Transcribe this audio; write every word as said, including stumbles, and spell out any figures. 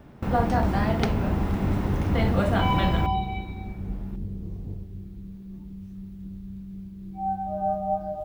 เราจับได้ในแบบในโทรศัพท์มันอะ